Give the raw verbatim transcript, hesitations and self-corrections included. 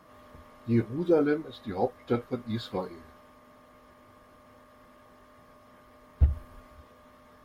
Jerusalem ist die Hauptstadt von Israel.